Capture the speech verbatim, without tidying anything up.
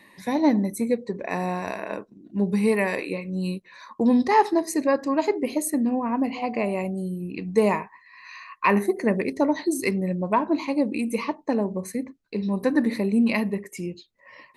فعلا النتيجة بتبقى مبهرة يعني، وممتعة في نفس الوقت، والواحد بيحس إن هو عمل حاجة يعني إبداع. على فكرة بقيت ألاحظ إن لما بعمل حاجة بإيدي حتى لو بسيطة، الموضوع ده بيخليني أهدى كتير.